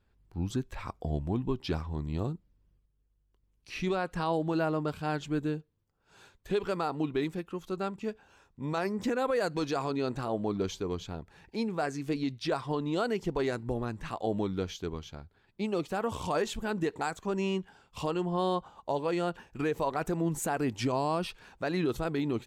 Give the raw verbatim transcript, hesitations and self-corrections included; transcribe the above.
روز تعامل با جهانیان. کی باید تعامل الان به خرج بده؟ طبق معمول به این فکر افتادم که من که نباید با جهانیان تعامل داشته باشم، این وظیفه جهانیانه که باید با من تعامل داشته باشن. این نکته رو خواهش میکنم دقت کنین خانم ها، آقایان، رفاقتمون سر جاش، ولی لطفا به این نکته